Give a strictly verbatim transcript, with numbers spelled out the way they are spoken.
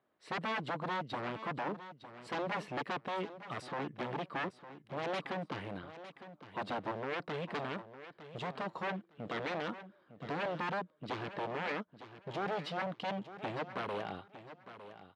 सेदाय जुग रे जवाई को दो संदेश लेकाते आसल डिंगरी को वालेकन तहेना अजा दो नोआ तहे कना जोतो खन दामेना दोन दरब जहाते नोआ जोरे जीवन किन एहब बाड़ेया।